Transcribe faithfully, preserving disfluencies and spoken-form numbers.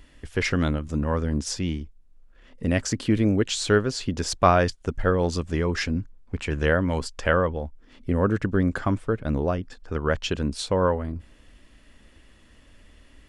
a fisherman of the northern sea. In executing which service he despised the perils of the ocean, which are there most terrible, in order to bring comfort and light to the wretched and sorrowing.